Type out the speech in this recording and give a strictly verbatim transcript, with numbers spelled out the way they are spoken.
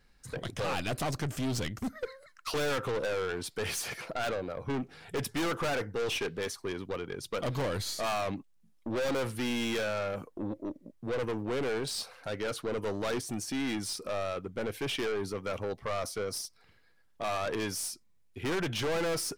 thing. Oh my God, that sounds confusing. Clerical errors, basically. I don't know. Who? It's bureaucratic bullshit, basically, is what it is. But of course, um, one of the uh, w- one of the winners, I guess, one of the licensees, uh, the beneficiaries of that whole process, uh, is here to join us